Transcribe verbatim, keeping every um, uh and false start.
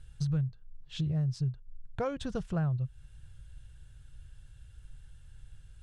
Husband, she answered. Go to the flounder.